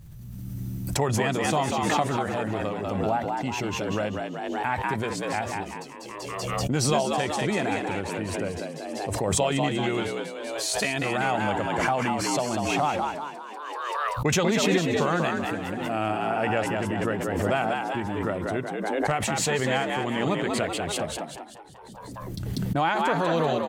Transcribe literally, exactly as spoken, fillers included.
Towards the end of the song, she covered her head with a, with a black T-shirt that read, "Activist Athlete." And this is all it takes to be an activist these days. Of course, all you need to do is stand around like a pouty, sullen child. Which at least she didn't burn anything. Uh, I guess we could be grateful for that, speaking of gratitude. Perhaps she's saving that for when the Olympics actually start. Now, after her little